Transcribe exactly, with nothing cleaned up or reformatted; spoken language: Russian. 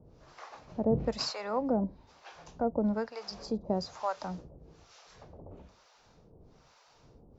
Рэпер Серега. Как он выглядит сейчас? Фото.